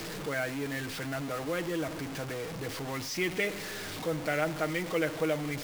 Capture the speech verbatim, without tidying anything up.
pues allí en el Fernando Argüelles, las pistas de, de fútbol siete. Contarán también con la Escuela Municipal